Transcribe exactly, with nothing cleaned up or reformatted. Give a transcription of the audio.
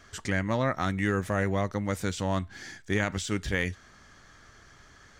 Glenn Miller, and you're very welcome with us on the episode today.